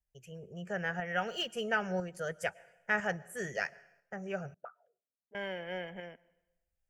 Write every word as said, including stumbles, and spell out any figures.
你听，你可能很容易听到母语者讲，它很自然，但是又很棒。嗯嗯嗯，